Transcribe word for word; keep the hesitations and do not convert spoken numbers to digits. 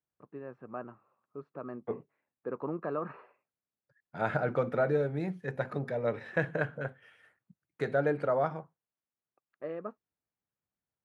Por fin de semana, justamente, pero con un calor. Ah, al contrario de mí, estás con calor. ¿Qué tal el trabajo? Eh,